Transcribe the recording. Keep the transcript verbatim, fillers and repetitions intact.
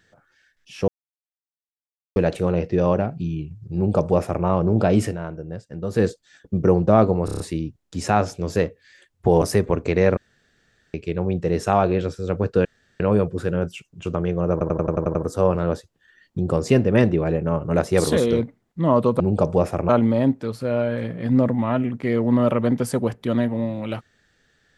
Yo soy la chica con la que estoy ahora y nunca pude hacer nada, o nunca hice nada, ¿entendés? Entonces me preguntaba como si quizás, no sé, por, sé, por querer que no me interesaba que ella se haya puesto de novio, me puse de novio yo, yo también con otra persona, algo así. Inconscientemente, igual, ¿eh? No, no lo hacía a Sí, propósito. no, Nunca pude hacer nada. totalmente. O sea, es, es normal que uno de repente se cuestione como las